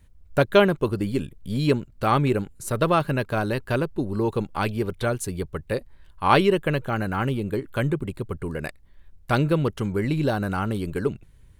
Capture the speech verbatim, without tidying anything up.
தக்காணப் பகுதியில் ஈயம், தாமிரம், சதவாஹன கால கலப்பு உலோகம் ஆகியவற்றால் செய்யப்பட்ட ஆயிரக்கணக்கான நாணயங்கள் கண்டுபிடிக்கப்பட்டுள்ளன, தங்கம் மற்றும் வெள்ளியிலான நாணயங்களும்